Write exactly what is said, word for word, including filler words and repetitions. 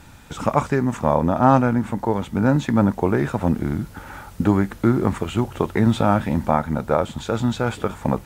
Geachte heer mevrouw, naar aanleiding van correspondentie met een collega van u, doe ik u een verzoek tot inzage in pagina duizend zesenzestig van het